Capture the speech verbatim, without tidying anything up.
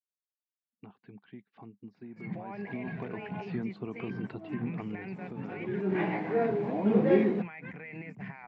Nach dem Krieg fanden Säbel meist nur noch bei Offizieren zu repräsentativen Anlässen Verwendung.